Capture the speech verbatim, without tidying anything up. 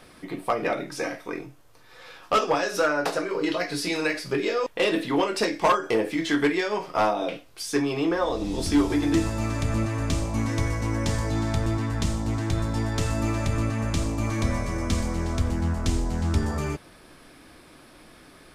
You can find out exactly. Otherwise, uh, tell me what you'd like to see in the next video. And if you want to take part in a future video, uh, send me an email and we'll see what we can do.